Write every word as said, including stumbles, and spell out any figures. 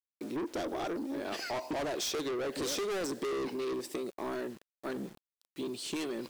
Drink that water, man. all, all that sugar, right? Because yeah. sugar has a big negative thing on on being human.